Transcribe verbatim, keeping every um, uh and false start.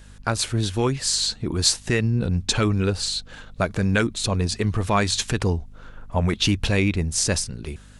As for his voice, it was thin and toneless, like the notes on his improvised fiddle, on which he played incessantly.